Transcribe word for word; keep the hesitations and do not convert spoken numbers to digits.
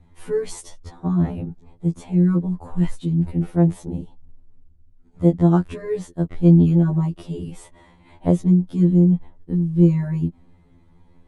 First time, the terrible question confronts me. The doctor's opinion on my case has been given very,